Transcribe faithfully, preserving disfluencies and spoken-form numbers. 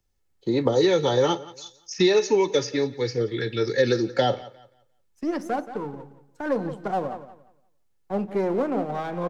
Sí, vaya, o sea, era, sí era su vocación, pues, el, el- el educar. Sí, exacto. O sea, le gustaba. Aunque, bueno, a